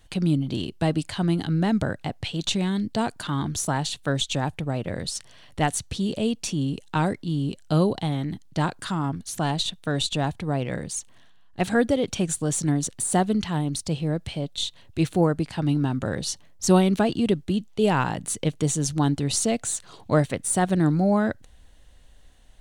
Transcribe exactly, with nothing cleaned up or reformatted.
community by becoming a member at patreon.com slash firstdraftwriters. That's P-A-T-R-E-O-N dot com slash firstdraftwriters. I've heard that it takes listeners seven times to hear a pitch before becoming members, so I invite you to beat the odds if this is one through six, or if it's seven or more.